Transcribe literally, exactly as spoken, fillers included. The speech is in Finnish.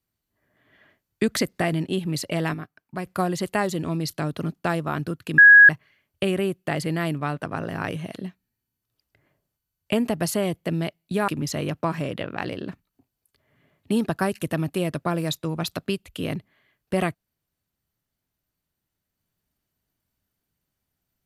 Yksittäinen ihmiselämä, vaikka olisi täysin omistautunut taivaan tutkimiselle, ei riittäisi näin valtavalle aiheelle. Entäpä se, että me jaakimisen ja paheiden välillä? Niinpä kaikki tämä tieto paljastuu vasta pitkien perä